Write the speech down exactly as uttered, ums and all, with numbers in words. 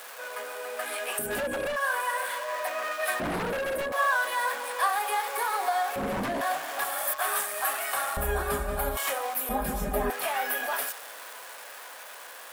Show me what you got, tell me what